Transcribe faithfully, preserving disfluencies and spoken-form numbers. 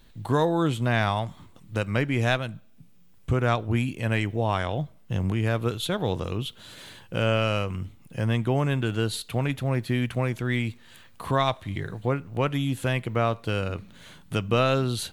growers now that maybe haven't put out wheat in a while, and we have uh, several of those, um, and then going into this twenty twenty-two twenty-three crop year, what what do you think about the the buzz